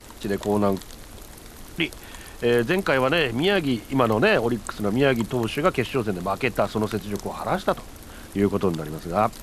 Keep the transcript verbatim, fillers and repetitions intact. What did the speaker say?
ちでコーナーえー、前回はね、宮城、今のね、オリックスの宮城投手が決勝戦で負けた、その雪辱を晴らしたということになりますが、